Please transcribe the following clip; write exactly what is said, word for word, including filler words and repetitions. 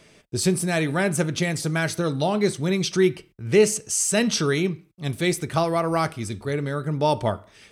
The Cincinnati Reds have a chance to match their longest winning streak this century and face the Colorado Rockies at Great American Ballpark.